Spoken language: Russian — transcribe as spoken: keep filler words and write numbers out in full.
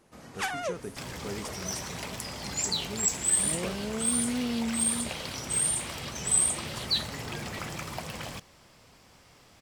Распечатать, повесить на стену.